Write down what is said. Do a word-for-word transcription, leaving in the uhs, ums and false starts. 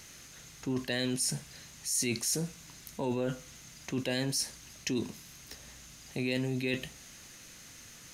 two times six over two times two. Again we get